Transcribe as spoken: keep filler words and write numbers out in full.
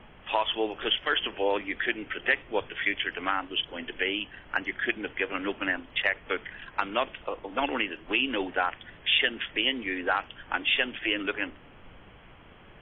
possible because, first of all, you couldn't predict what the future demand was going to be, and you couldn't have given an open-ended chequebook. And not uh, not only did we know that, Sinn Féin knew that, and Sinn Féin looking